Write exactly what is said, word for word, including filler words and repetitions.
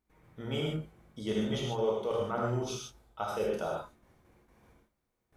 Mi y el mismo doctor Magnus acepta.